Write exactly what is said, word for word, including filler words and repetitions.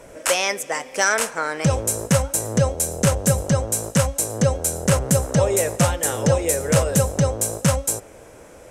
Band's back on, honey. Oye, pana, oye, brother.